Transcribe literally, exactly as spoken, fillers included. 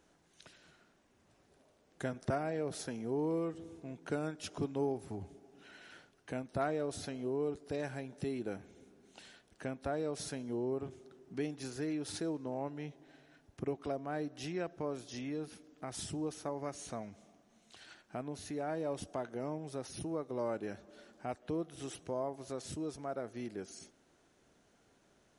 Cantai ao Senhor um cântico novo. Cantai ao Senhor, terra inteira. Cantai ao Senhor, bendizei o seu nome, proclamai dia após dia a sua salvação. Anunciai aos pagãos a sua glória, a todos os povos as suas maravilhas.